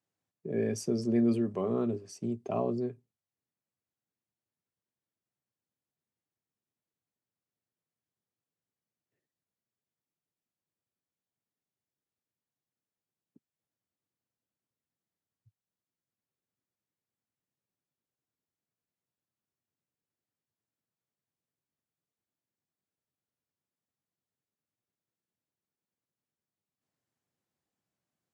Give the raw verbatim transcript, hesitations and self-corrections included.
eh, essas lendas urbanas, assim, e tals, né.